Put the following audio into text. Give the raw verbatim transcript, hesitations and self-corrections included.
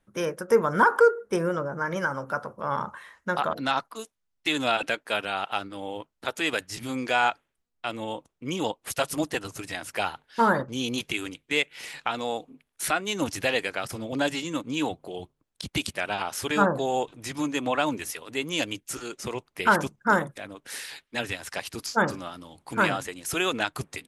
で、例えば泣くっていうのが何なのかとか、なんあ、か、泣くっていうのは、だから、あの、例えば自分が、あの、にをふたつ持ってたとするじゃないですか。はい、に、にっていうふうに。で、あの、さんにんのうち誰かがその同じにのにをこう、切ってきたら、それをはい、こう、自分でもらうんですよ。で、にがみっつ揃ってはい、1つ、はい、あの、なるじゃないですか。1つはい、のあの、組はい。み合わせに。それを泣くって